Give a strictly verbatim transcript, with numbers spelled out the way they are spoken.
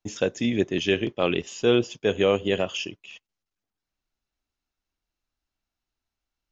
administrative était gérée par les seuls supérieurs hiérarchiques.